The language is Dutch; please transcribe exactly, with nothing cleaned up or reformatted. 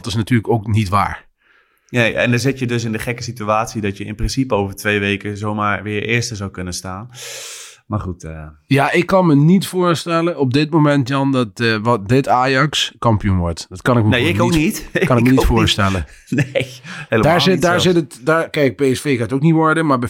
Dat is natuurlijk ook niet waar. Ja, en dan zit je dus in de gekke situatie dat je in principe over twee weken zomaar weer eerste zou kunnen staan. Maar goed. Uh... Ja, ik kan me niet voorstellen op dit moment, Jan, dat uh, wat dit Ajax kampioen wordt. Dat kan ik me nee, ik niet, ook niet. Kan ik, ik me niet voorstellen. Niet. Nee, helemaal daar zit, niet daar zit het. Daar, kijk, P S V gaat het ook niet worden, maar bij